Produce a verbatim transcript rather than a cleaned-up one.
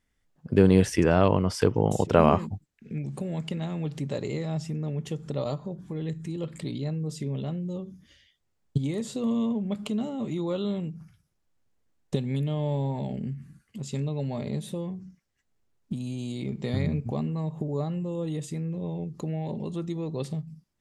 de universidad o no sé, po, o Sí, trabajo. mm, como más que nada multitarea, haciendo muchos trabajos por el estilo, escribiendo, simulando. Y eso, más que nada, igual termino haciendo como eso. Y de vez en Mm. cuando jugando y haciendo como otro tipo de cosas.